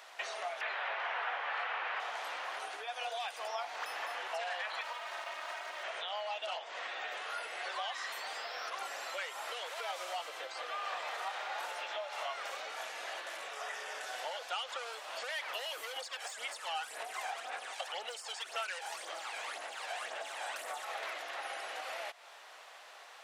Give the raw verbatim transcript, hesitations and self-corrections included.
Do we have another controller? No, I don't. We lost? Wait, no, yeah, we won the first one. This is yours, though. Oh, down to Craig. Oh, he almost got the sweet spot. Almost doesn't cut it.